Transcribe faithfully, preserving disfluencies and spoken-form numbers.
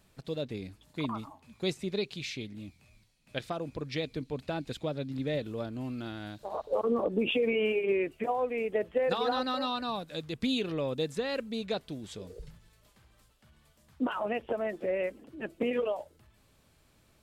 Parto da te. Quindi questi tre chi scegli? Per fare un progetto importante, squadra di livello, eh, non... No, no, dicevi Pioli, De Zerbi... No, no, no, no, no, De Pirlo, De Zerbi, Gattuso. Ma onestamente Pirlo